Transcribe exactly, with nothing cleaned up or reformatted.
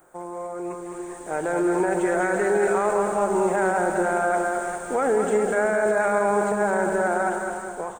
ألم نجعل الأرض مهادا والجبال أوتادا